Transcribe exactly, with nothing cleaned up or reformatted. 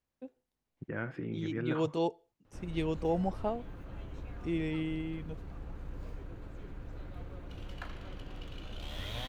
Ya, sí, Y bien llegó lejos. todo, sí, llegó todo mojado y no-